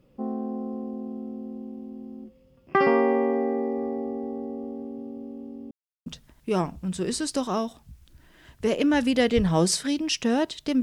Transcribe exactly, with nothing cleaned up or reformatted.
Ja, und so ist es doch auch. Wer immer wieder den Hausfrieden stört, dem